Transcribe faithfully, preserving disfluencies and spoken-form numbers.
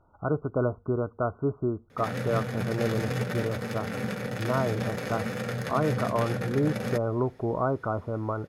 Aristoteles kirjoittaa fysiikka-teoksensa neljännessä kirjassa näin, että aika on liikkeen luku aikaisemman